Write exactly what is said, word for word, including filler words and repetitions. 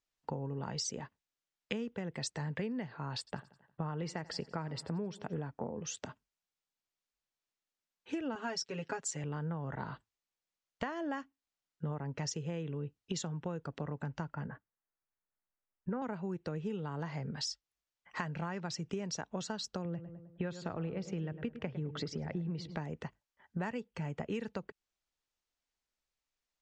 koululaisia. Ei pelkästään Rinnehaasta, vaan lisäksi kahdesta muusta yläkoulusta. Hilla haiskeli katseellaan Nooraa. Täällä! Nooran käsi heilui ison poikaporukan takana. Noora huitoi Hillaa lähemmäs. Hän raivasi tiensä osastolle, jossa oli esillä pitkähiuksisia ihmispäitä, värikkäitä irtokykyjä